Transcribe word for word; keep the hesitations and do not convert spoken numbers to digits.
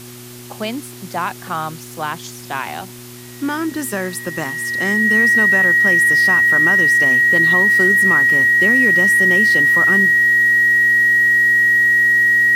quince.com slash style. Mom deserves the best, and there's no better place to shop for Mother's Day than Whole Foods Market. They're your destination for un-